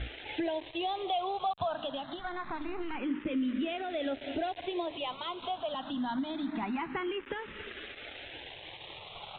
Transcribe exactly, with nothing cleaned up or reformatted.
Explosión de humo, porque de aquí van a salir la, el semillero de los próximos diamantes de Latinoamérica. ¿Ya están listos?